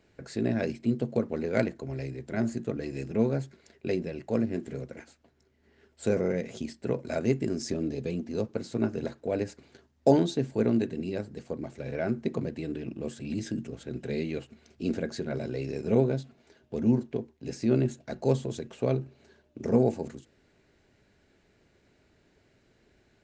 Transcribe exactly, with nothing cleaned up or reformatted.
acciones a distintos cuerpos legales como ley de tránsito, ley de drogas, ley de alcoholes, entre otras. Se registró la detención de veintidós personas, de las cuales once fueron detenidas de forma flagrante, cometiendo los ilícitos, entre ellos infracción a la ley de drogas, por hurto, lesiones, acoso sexual, robo